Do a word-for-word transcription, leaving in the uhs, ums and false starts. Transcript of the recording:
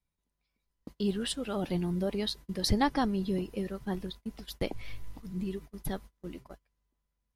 Iruzur horren ondorioz dozenaka milioi euro galdu dituzte diru-kutxa publikoek.